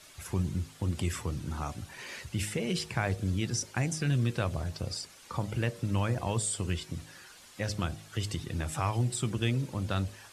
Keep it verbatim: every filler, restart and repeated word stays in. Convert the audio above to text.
gefunden und gefunden haben. Die Fähigkeiten jedes einzelnen Mitarbeiters komplett neu auszurichten, erstmal richtig in Erfahrung zu bringen und dann